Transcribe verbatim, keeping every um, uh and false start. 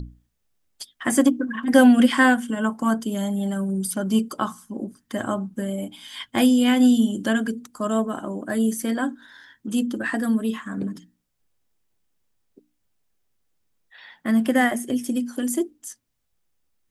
حاسة دي بتبقى حاجة مريحة في العلاقات، يعني لو صديق، أخ، أخت، أب، أي يعني درجة قرابة أو أي صلة، دي بتبقى حاجة مريحة عامة. أنا كده أسئلتي ليك خلصت.